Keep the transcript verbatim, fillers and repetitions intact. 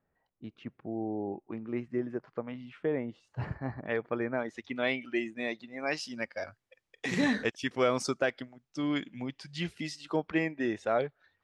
E, tipo, o inglês deles é totalmente diferente, tá? Aí eu falei, não, isso aqui não é inglês, né? Aqui nem na China, cara. É tipo, é um sotaque muito, muito difícil de compreender, sabe?